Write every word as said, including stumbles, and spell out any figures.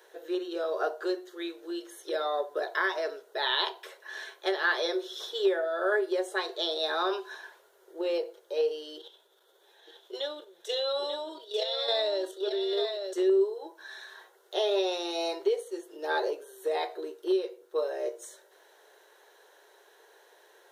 video a good three weeks, y'all, but I am back and I am here. Yes, I am with a new do. Yes, with yes. a new do. And this is not exactly it, but